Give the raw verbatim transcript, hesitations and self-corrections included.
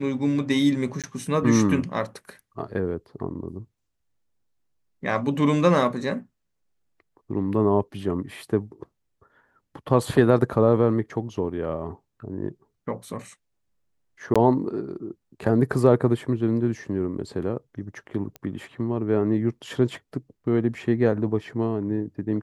uygun mu değil mi kuşkusuna düştün Hmm. artık. Ha, evet, anladım. Ya bu durumda ne yapacaksın? Durumda ne yapacağım? İşte bu bu tarz şeylerde karar vermek çok zor ya. Hani Çok zor. şu an e, kendi kız arkadaşım üzerinde düşünüyorum mesela. Bir buçuk yıllık bir ilişkim var ve hani yurt dışına çıktık, böyle bir şey geldi başıma. Hani dedim